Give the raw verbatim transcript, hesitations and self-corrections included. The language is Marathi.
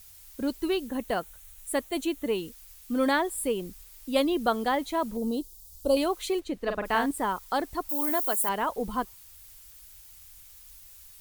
ऋत्विक घटक, सत्यजित रे, मृणाल सेन यांनी बंगालच्या भूमीत प्रयोगशील चित्रपटांचा अर्थपूर्ण पसारा उभा